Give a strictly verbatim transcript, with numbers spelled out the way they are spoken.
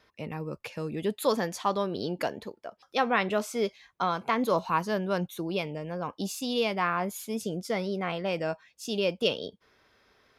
and I will kill you， 就做成超多迷因梗图的。要不然就是呃，丹佐华盛顿主演的那种一系列的啊，私刑正义那一类的系列电影。